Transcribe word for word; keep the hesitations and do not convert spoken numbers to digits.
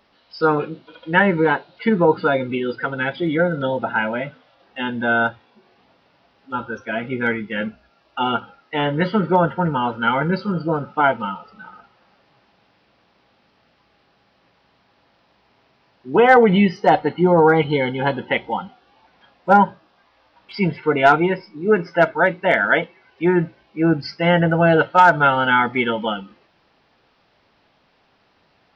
So now you've got two Volkswagen Beetles coming after you. You're in the middle of the highway, and uh, not this guy. He's already dead. Uh, and this one's going twenty miles an hour, and this one's going five miles an hour. Where would you step if you were right here and you had to pick one? Well, seems pretty obvious. You would step right there, right? You would you would stand in the way of the five mile an hour Beetle Bug.